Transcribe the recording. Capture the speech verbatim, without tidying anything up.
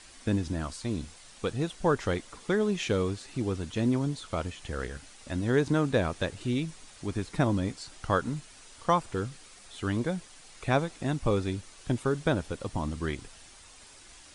than is now seen, but his portrait clearly shows he was a genuine Scottish Terrier, and there is no doubt that he, with his kennelmates Tartan, Crofter, Syringa, Cavac, and Posey, conferred benefit upon the breed.